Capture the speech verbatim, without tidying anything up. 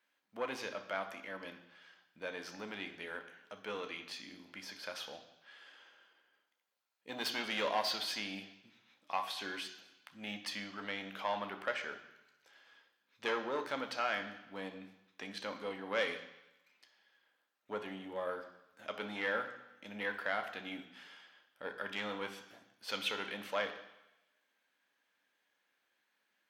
What is it about the airmen that is limiting their ability to be successful? In this movie, you'll also see officers need to remain calm under pressure. There will come a time when things don't go your way. Whether you are up in the air in an aircraft and you are, are dealing with some sort of in-flight